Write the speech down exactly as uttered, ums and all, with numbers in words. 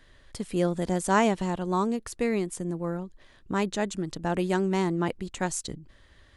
To feel that as I have had a long experience in the world, my judgment about a young man might be trusted.